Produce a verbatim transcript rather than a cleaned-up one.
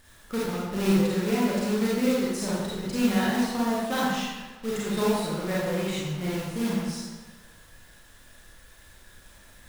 Could not believe that a reality revealed itself to Bettina as by a flash, which was also a revelation of many things.